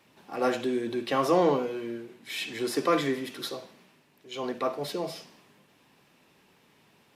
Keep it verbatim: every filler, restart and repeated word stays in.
À l'âge de, de quinze ans, euh, je ne sais pas que je vais vivre tout ça. J'en ai pas conscience.